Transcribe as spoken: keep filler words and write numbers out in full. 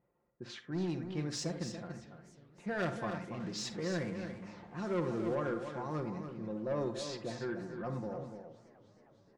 The scream came a second time. Terrified and despairing, out over the water following it came a low, scattered rumble.